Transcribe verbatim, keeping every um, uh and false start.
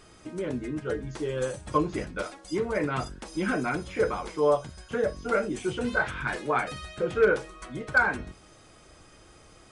面临着一些风险的，因为呢，你很难确保说，虽虽然你是身在海外，可是一旦